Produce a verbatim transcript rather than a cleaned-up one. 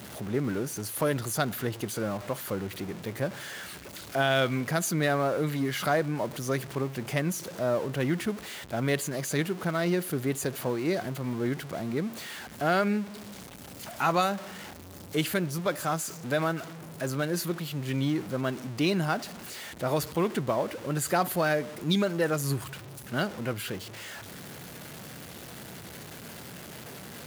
Probleme löst. Das ist voll interessant. Vielleicht gibst du dann auch doch voll durch die Decke. Ähm, kannst du mir mal irgendwie schreiben, ob du solche Produkte kennst, äh, unter YouTube. Da haben wir jetzt einen extra YouTube-Kanal hier für W Z V E. Einfach mal bei YouTube eingeben. Ähm, aber ich finde es super krass, wenn man, also man ist wirklich ein Genie, wenn man Ideen hat, daraus Produkte baut und es gab vorher niemanden, der das sucht. Ne? Unterm Strich.